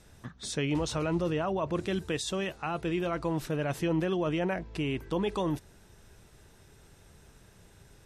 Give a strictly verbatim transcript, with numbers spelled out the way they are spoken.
Seguimos hablando de agua porque el P S O E ha pedido a la Confederación del Guadiana que tome conciencia